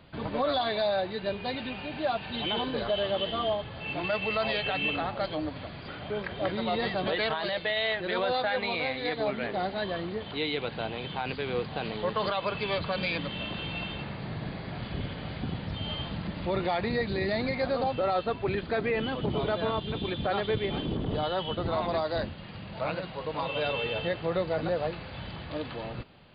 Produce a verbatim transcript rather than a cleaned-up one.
तो कौन लाएगा? ये जनता की ड्यूटी थी आपकी, कौन नहीं करेगा बताओ आप? मैं बोला नहीं, एक आदमी कहाँ कहाँ जाऊँगा बताओ? तो अभी ये थाने पे व्यवस्था नहीं है ये बोल रहे हैं, कहाँ कहाँ जाएंगे ये ये बता रहे हैं कि थाने पे व्यवस्था नहीं है, फोटोग्राफर की व्यवस्था नहीं है बता। और गाड़ी ले जाएंगे क्या साहब? सर सब पुलिस का भी है ना, फोटोग्राफर अपने पुलिस थाने पे भी है ना। आ गए फोटोग्राफर आ गए, फोटो मार दे यार भैया, एक फोटो कर ले भाई।